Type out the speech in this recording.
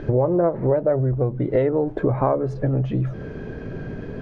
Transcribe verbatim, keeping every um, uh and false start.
I wonder whether we will be able to harvest energy.